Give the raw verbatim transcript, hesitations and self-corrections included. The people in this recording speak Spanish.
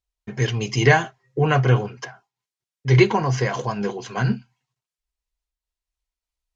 permitirá una pregunta: ¿de qué conoce a Juan de Guzmán?